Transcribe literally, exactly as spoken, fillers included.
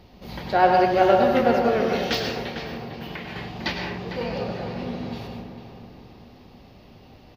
चार बजे के बाद फिर बस पकड़